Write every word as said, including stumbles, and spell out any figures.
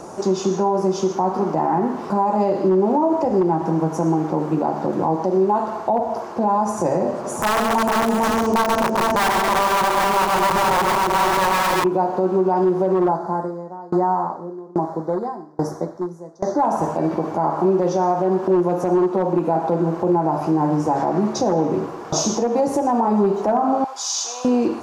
și douăzeci și patru de ani, care nu au terminat învățământul obligatoriu, au terminat opt clase sau obligatoriu la nivelul la care era ea în urmă cu doi ani, respectiv zece clase, pentru că acum deja avem învățământul obligatoriu până la finalizarea liceului. Și trebuie să ne mai uităm și